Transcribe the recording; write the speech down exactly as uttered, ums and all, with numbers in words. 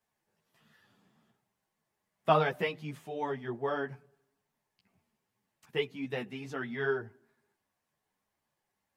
Father, I thank you for your word. Thank you that these are your